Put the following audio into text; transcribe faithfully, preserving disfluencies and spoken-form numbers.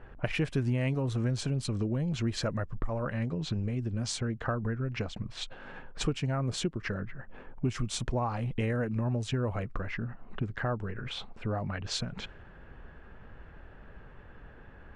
I shifted the angles of incidence of the wings, reset my propeller angles, and made the necessary carburetor adjustments, switching on the supercharger, which would supply air at normal zero height pressure to the carburetors throughout my descent.